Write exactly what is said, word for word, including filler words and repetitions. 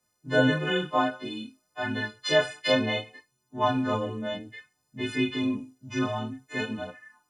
The Liberal Party under Jeff Kennett won government, defeating John Kerner.